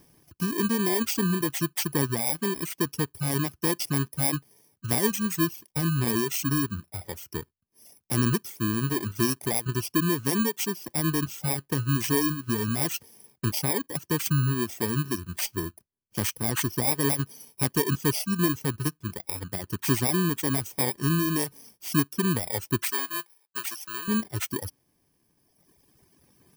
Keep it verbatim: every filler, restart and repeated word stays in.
die in den neunzehnhundertsiebziger Jahren aus der Türkei nach Deutschland kam, weil sie sich ein neues Leben erhoffte. Eine mitfühlende und wehklagende Stimme wendet sich an den Vater Hüseyin Yilmaz und schaut auf dessen mühevollen Lebensweg. Fast dreißig Jahre lang hat er in verschiedenen Fabriken gearbeitet, zusammen mit seiner Frau Emine vier Kinder aufgezogen und sich nun als die